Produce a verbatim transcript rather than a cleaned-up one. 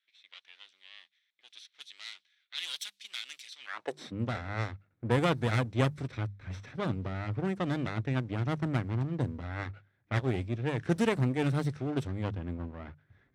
씨가 대사 중에 이것도 스포지만 아니 어차피 나는 계속 나한테 진다. 내가 내, 아, 네 앞으로 다, 다시 찾아온다. 그러니까 넌 나한테 그냥 미안하단 말만 하면 된다. 라고 얘기를 해. 그들의 관계는 사실 그걸로 정의가 되는 건 거야.